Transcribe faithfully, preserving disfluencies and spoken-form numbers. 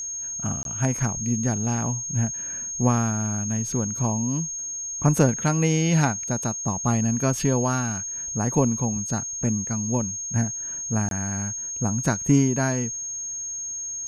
ให้ข่าวยืนยันแล้วนะฮะว่าในส่วนของคอนเสิร์ตครั้งนี้หากจะจัดต่อไปนั้นก็เชื่อว่าหลายคนคงจะเป็นกังวลนะฮะและหลังจากที่ได้